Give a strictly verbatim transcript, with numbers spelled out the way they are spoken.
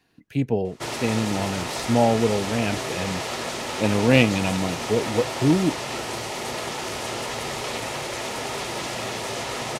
people standing on a small little ramp and in a ring, and I'm like, what? What? Who?